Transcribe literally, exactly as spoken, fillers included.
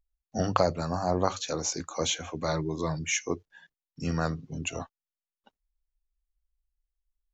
اون قبلا هر وقت جلسه کاشف و برگزار میشد میومد اونجا.